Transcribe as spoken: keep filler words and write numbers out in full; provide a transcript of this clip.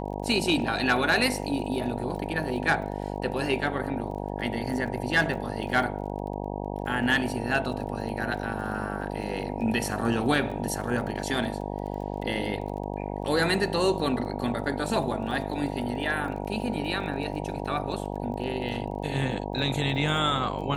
Sí, sí, laborales y, y a lo que vos te quieras dedicar. Te podés dedicar, por ejemplo, a inteligencia artificial, te podés dedicar a análisis de datos, te podés dedicar a eh, desarrollo web, desarrollo de aplicaciones. Eh, obviamente todo con, con respecto a software, no es como ingeniería. ¿Qué ingeniería me habías dicho que estabas vos? ¿En qué? Eh, la ingeniería, bueno,